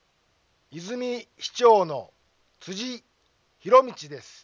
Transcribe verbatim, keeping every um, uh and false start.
泉市長の辻博道です。